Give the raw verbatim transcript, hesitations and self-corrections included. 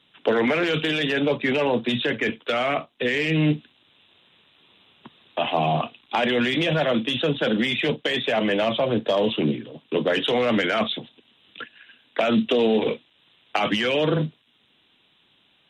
Por lo menos yo estoy leyendo aquí una noticia que está en... Ajá. Aerolíneas garantizan servicios pese a amenazas de Estados Unidos. Lo que hay son amenazas. Tanto Avior